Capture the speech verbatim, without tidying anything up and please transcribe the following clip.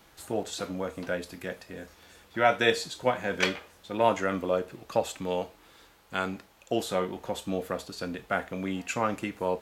four to seven working days to get here. If you add this, it's quite heavy, it's a larger envelope, it will cost more, and also it will cost more for us to send it back, and we try and keep our